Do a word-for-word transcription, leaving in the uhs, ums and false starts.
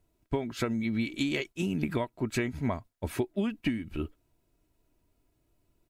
punkt, som vi jeg egentlig godt kunne tænke mig at få uddybet.